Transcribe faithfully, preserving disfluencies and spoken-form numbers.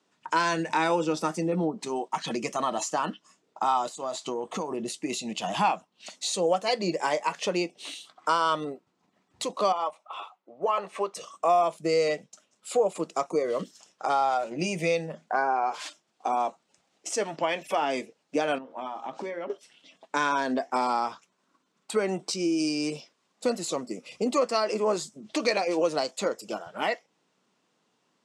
And I was just not in the mood to actually get another stand, uh, so as to crowd the space in which I have. So what I did, I actually um, took off one foot of the four foot aquarium, uh, leaving uh, uh, seven point five gallon uh, aquarium and uh, twenty, twenty something. In total, it was, together it was like thirty gallon, right?